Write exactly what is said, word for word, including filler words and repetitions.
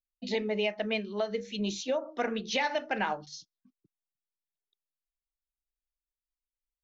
immediatament la definició per mitjà de penals.